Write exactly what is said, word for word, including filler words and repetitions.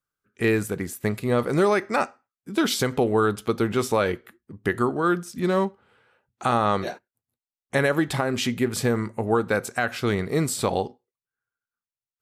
is that he's thinking of. And they're like, not, they're simple words, but they're just like bigger words, you know? Um, yeah. And every time she gives him a word that's actually an insult,